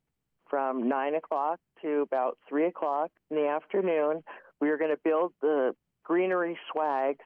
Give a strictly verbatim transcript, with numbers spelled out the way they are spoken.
from nine o'clock to about three o'clock in the afternoon. We are going to build the greenery swag